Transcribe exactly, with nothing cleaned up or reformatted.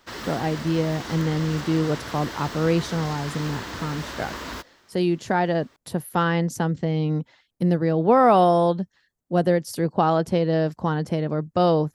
the idea, and then you do what's called operationalizing that construct. So you try to to find something in the real world, whether it's through qualitative, quantitative, or both,